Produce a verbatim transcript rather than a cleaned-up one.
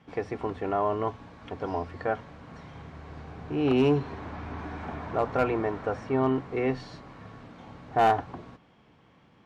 que si funcionaba o no. Ahorita me voy a fijar. Y la otra alimentación es ah,